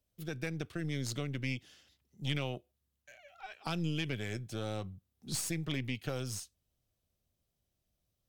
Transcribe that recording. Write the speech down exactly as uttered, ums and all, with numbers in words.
that then the premium is going to be, you know, unlimited uh, simply because